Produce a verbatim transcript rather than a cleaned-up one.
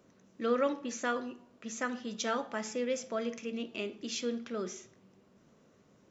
Lorong Pisang Pisang Hijau, Pasir Ris Polyclinic and Yishun Close.